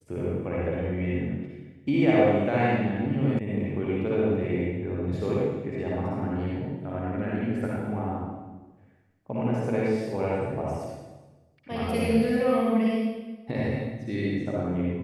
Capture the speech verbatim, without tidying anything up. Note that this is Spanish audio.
estuve por ahí también viviendo. Y ahorita en Nariño, en el pueblito de donde, de donde soy, que se llama Samaniego, Samaniego y Nariño están como a como unas tres horas de paso. Ay, qué lindo nombre. Sí, Samaniego.